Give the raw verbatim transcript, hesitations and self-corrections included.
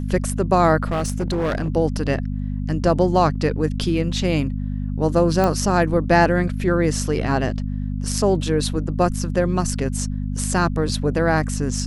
fixed the bar across the door and bolted it, and double-locked it with key and chain, while those outside were battering furiously at it, the soldiers with the butts of their muskets, the sappers with their axes.